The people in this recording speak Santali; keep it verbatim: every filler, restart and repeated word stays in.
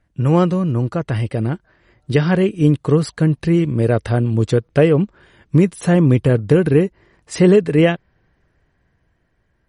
ᱱᱚᱣᱟ ᱫᱚ ᱱᱚᱝᱠᱟ ᱛᱟᱦᱮᱸ ᱠᱟᱱᱟ ᱡᱟᱦᱟᱸᱨᱮ ᱤᱧ ᱠᱨᱚᱥ ᱠᱟᱱᱴᱨᱤ ᱢᱮᱨᱟᱛᱷᱚᱱ ᱢᱩᱪᱟᱹᱫ ᱛᱟᱭᱚᱢ ᱢᱤᱫᱥᱟᱭ ᱢᱤᱴᱟᱨ ᱫᱟᱹᱲ ᱨᱮ ᱥᱮᱞᱮᱫ ᱨᱮᱭᱟᱜ